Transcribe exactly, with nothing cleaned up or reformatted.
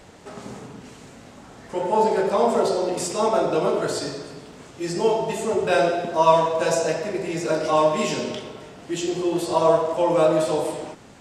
Proposing a conference on Islam and democracy is not different than our past activities and our vision, which includes our core values of